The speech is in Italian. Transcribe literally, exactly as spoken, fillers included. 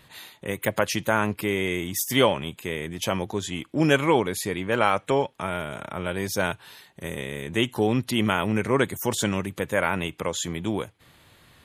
eh, capacità anche istrioniche, diciamo così. Un errore si è rivelato eh, alla resa eh, dei conti, ma un errore che forse non ripeterà nei prossimi due.